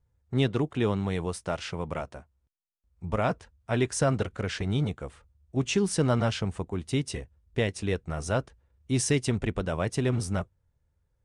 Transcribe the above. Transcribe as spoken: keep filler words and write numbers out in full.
Не друг ли он моего старшего брата? Брат, Александр Крашенинников, учился на нашем факультете пять лет назад и с этим преподавателем знаком.